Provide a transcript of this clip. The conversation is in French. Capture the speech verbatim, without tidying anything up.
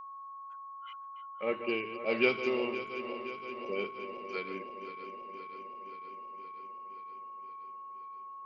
Ok, à bientôt. Ouais, salut.